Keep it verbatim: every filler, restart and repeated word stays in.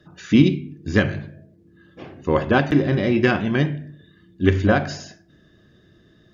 في زمن. فوحدات ال إن إيه دائما الفلكس